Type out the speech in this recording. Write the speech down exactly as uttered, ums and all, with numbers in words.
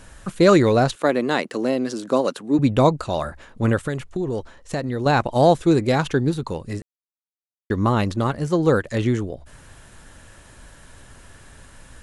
Her failure last Friday night to land Missus Gullett's ruby dog collar when her French poodle sat in your lap all through the Gaster musical is your mind's not as alert as usual.